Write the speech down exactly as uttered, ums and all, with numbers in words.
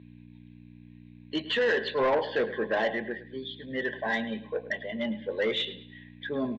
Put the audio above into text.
The turrets were also provided with dehumidifying equipment and insulation to